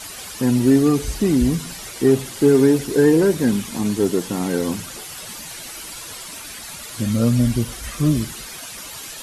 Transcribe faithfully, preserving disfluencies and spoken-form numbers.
and we will see if there is a legend under the tile. The moment of truth